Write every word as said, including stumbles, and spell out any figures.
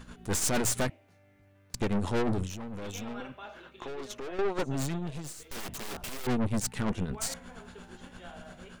The satisfaction of getting hold of Jean Valjean caused all that was in his state to appear in his countenance.